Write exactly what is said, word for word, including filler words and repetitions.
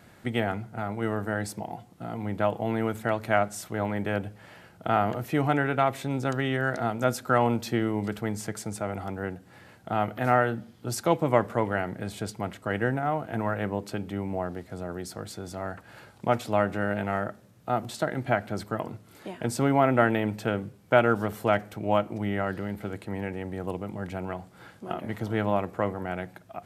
began, um, we were very small. Um, we dealt only with feral cats. We only did um, a few hundred adoptions every year. Um, that's grown to between six and seven hundred. Um, and our, the scope of our program is just much greater now, and we're able to do more because our resources are much larger and our, um, just our impact has grown. Yeah. And so we wanted our name to better reflect what we are doing for the community and be a little bit more general, uh, because we have a lot of programmatic